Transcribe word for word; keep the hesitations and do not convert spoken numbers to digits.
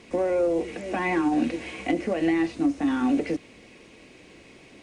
grew sound into a national sound because